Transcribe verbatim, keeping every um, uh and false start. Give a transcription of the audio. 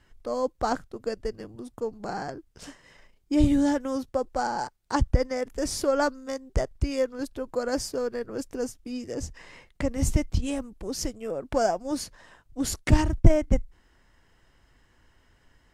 todo pacto que tenemos con Baal. Y ayúdanos, papá, a tenerte solamente a ti en nuestro corazón, en nuestras vidas. Que en este tiempo, Señor, podamos buscarte de